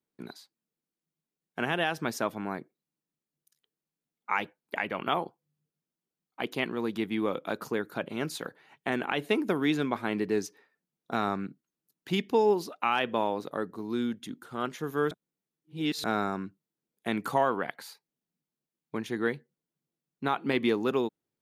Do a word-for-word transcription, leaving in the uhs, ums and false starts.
in this? And I had to ask myself, I'm like, I I don't know. I can't really give you a, a clear-cut answer. And I think the reason behind it is um, people's eyeballs are glued to controversy um, and car wrecks. Wouldn't you agree? Not maybe a little